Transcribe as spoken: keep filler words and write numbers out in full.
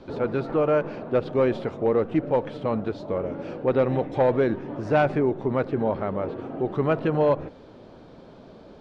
دست داره، دستگاه استخباراتی پاکستان دست داره و در مقابل ضعف حکومت ما هم است. حکومت ما